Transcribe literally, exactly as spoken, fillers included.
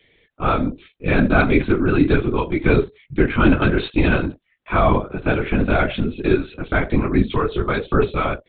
Um, and that makes it really difficult because if you're trying to understand how a set of transactions is affecting a resource or vice versa,